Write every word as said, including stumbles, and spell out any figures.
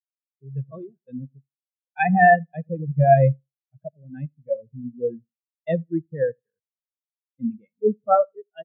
Oh yeah, I had I played with a guy a couple of nights ago who was every character in the game. It was probably I,